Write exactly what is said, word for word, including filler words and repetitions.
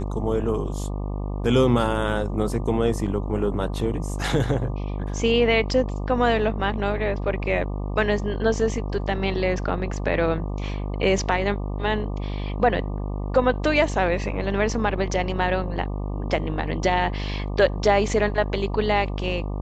como de los, de los más, no sé cómo decirlo, como los más chéveres. Sí, de hecho es como de los más nobles porque, bueno, es- no sé si tú también lees cómics, pero eh, Spider-Man, bueno, como tú ya sabes, en el universo Marvel ya animaron la, ya animaron, ya, to- ya hicieron la película que